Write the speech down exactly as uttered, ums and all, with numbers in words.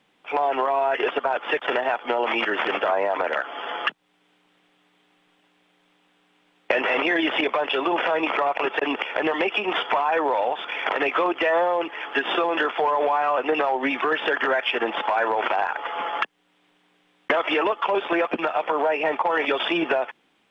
Teflon rod is about six and a half millimeters in diameter. And, and here you see a bunch of little tiny droplets, and, and they're making spirals, and they go down the cylinder for a while, and then they'll reverse their direction and spiral back. Now, if you look closely up in the upper right-hand corner, you'll see the